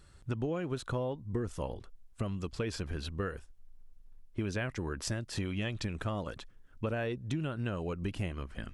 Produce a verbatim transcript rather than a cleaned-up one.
The boy was called Berthold, from the place of his birth. He was afterward sent to Yankton College, but I do not know what became of him.